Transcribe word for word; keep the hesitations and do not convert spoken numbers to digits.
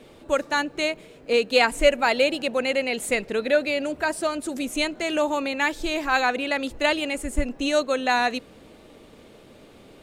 Importante eh, que hacer valer y que poner en el centro. Creo que nunca son suficientes los homenajes a Gabriela Mistral y en ese sentido con la